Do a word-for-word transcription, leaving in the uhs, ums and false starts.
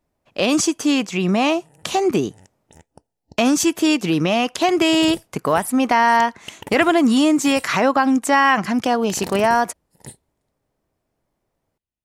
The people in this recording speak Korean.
엔시티 드림의 캔디. 엔시티 드림의 캔디 듣고 왔습니다. 여러분은 이은지의 가요광장 함께하고 계시고요.